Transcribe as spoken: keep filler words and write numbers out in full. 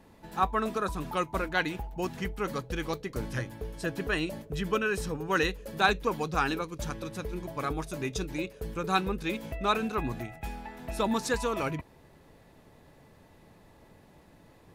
आपणकर संकल्पर गाड़ी बहुत क्षिप्र गति गति करें जीवन में सबुबले दायित्वबोध आने छात्र छात्री को परामर्श देते प्रधानमंत्री नरेंद्र मोदी। समस्या से लड़ी